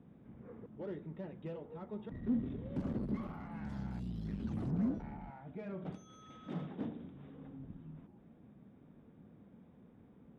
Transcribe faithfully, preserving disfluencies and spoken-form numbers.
What are you, some kind of ghetto taco truck? Ghetto.